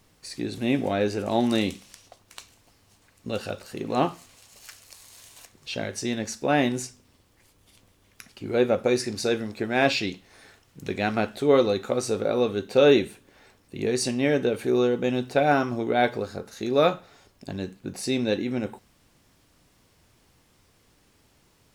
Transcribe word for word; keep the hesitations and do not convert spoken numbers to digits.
Excuse me, why is it only lechatchila? Sha'ar Tzion explains, Ki roi v'aposkim sovrim kirashi, v'gam hatur lo'kosav ela v'toiv, v'yoser nirda afilu Rabbeinu Tam hu rak lechatchila, and it would seem that even a